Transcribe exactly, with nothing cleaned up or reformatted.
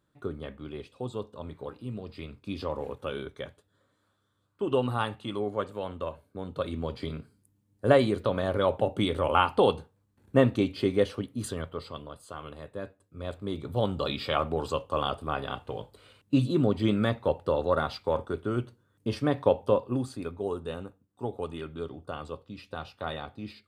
Könnyebbülést hozott, amikor Imogen kizsarolta őket. Tudom, hány kiló vagy, Wanda, mondta Imogen. Leírtam erre a papírra, látod? Nem kétséges, hogy iszonyatosan nagy szám lehetett, mert még Wanda is elborzadt a látványától. Így Imogen megkapta a varázskarkötőt, és megkapta Lucille Golden krokodilbőr utánzat kis táskáját is,